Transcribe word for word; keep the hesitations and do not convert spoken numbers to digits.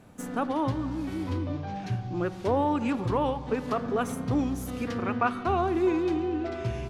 С тобой мы пол Европы по-пластунски пропахали,